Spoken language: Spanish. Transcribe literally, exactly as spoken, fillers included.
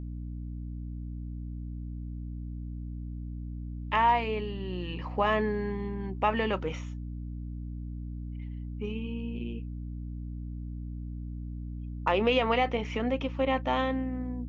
Ah, el Juan Pablo López. Sí. A mí me llamó la atención de que fuera tan